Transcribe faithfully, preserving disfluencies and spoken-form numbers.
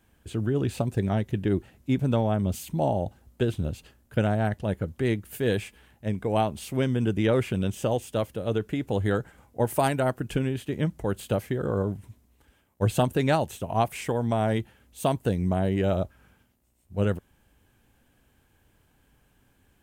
Is there really something I could do, even though I'm a small business? Could I act like a big fish and go out and swim into the ocean and sell stuff to other people here, or find opportunities to import stuff here, or or something else, to offshore my something, my uh, whatever.